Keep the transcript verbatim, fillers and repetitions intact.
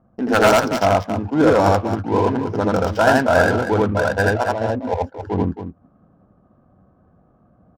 Hinterlassenschaften früherer Kulturen, besonders Steinbeile, wurden bei Feldarbeiten oft gefunden.